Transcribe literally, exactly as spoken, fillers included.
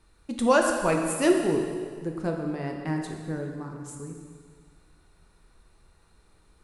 "It was quite simple," the clever man answered very modestly.